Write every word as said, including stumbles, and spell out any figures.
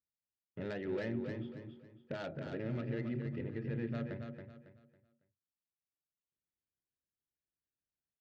En la Juventus. O sea, ha tenido demasiado equipo y tiene que ser Zlatan.